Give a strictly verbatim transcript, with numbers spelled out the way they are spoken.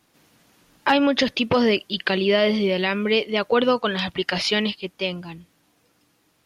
Hay muchos tipos y calidades de alambre de acuerdo con las aplicaciones que tengan.